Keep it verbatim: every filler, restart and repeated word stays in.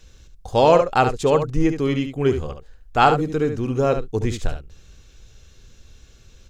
খড় আর চট দিয়ে তৈরি কুঁড়েঘর, তার ভিতরে দুর্গার অধিষ্ঠান।